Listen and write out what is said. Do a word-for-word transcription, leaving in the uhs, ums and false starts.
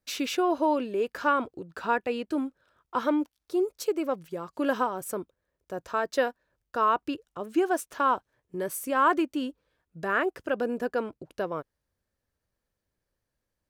शिशोः लेखाम् उद्घाटयितुम् अहं किञ्चिदिव व्याकुलः आसम्, तथा च कापि अव्यवस्था न स्यादिति ब्याङ्क्प्रबन्धकम् उक्तवान्।